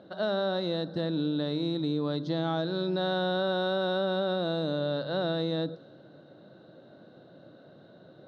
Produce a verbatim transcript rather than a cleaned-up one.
آية الليل وجعلنا آية